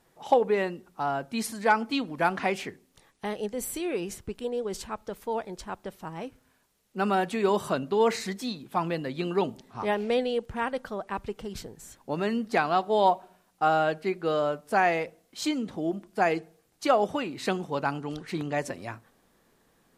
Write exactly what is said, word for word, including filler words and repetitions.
后边呃第四章、第五章开始。And in this series, beginning with chapter four and chapter five, 那么就有很多实际方面的应用。There are many practical applications. 我们讲到过，呃，这个在信徒在教会生活当中是应该怎样